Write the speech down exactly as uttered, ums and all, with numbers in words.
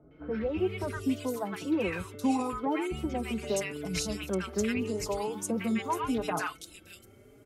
Created for people like you who are ready to make a shift and take those dreams and goals they've been talking about.